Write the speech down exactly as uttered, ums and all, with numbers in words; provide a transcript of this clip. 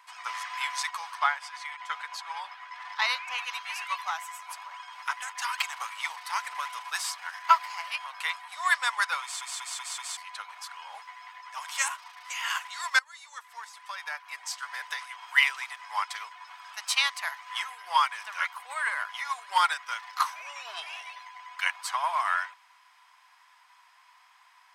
Those musical classes you took in school? I didn't take any musical classes in school. I'm not talking about you. I'm talking about the listener. Okay. Okay. You remember those you took in school, don't you? Yeah. You remember you were forced to play that instrument that you really didn't want to? The chanter. You wanted the, the recorder. You wanted the cool guitar.